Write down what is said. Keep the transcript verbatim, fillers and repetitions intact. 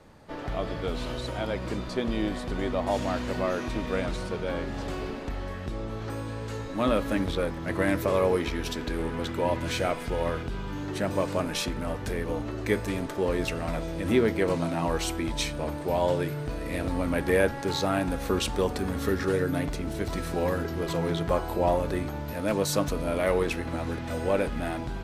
of the business, and it continues to be the hallmark of our two brands today. One of the things that my grandfather always used to do was go out on the shop floor, jump up on a sheet metal table, get the employees around it, and he would give them an hour speech about quality. And when my dad designed the first built-in refrigerator in nineteen fifty-four, it was always about quality, and that was something that I always remembered and what it meant.